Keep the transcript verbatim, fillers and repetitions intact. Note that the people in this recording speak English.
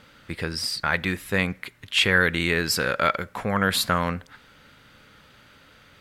because I do think charity is a, a cornerstone